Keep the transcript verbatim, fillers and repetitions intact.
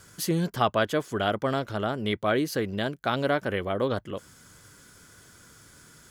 सिंह थापाच्या फुडारपणाखाला नेपाळी सैन्यान कांगराक रेवाडो घातलो.